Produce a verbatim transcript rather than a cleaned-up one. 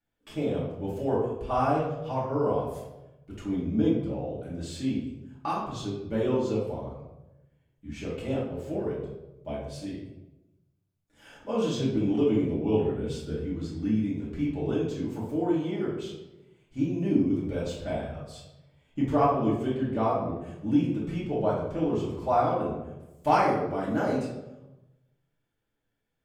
Camp before Pi Hahiroth, between Migdol and the sea, opposite Baal Zephon. You shall camp before it by the sea. Moses had been living in the wilderness that he was leading the people into for forty years. He knew the best paths. He probably figured God would lead the people by the pillars of cloud and fire by night.